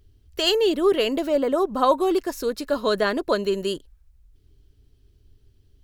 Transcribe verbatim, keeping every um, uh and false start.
తేనీరు రెండువేలలో భౌగోళిక సూచిక హోదాను పొందింది.